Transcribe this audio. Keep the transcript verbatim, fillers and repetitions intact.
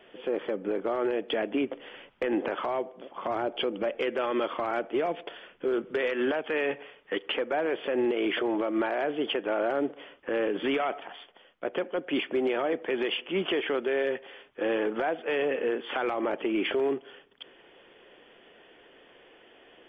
سه خبرگان جدید انتخاب خواهد شد و ادامه خواهد یافت به علت کبر سن ایشون و مرضی که دارند زیاد هست و طبق پیشبینی های پزشکی که شده وضع سلامت ایشون